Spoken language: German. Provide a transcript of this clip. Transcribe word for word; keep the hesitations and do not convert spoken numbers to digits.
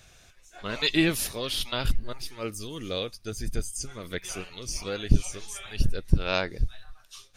Meine Ehefrau schnarcht manchmal so laut, dass ich das Zimmer wechseln muss, weil ich es sonst nicht ertrage.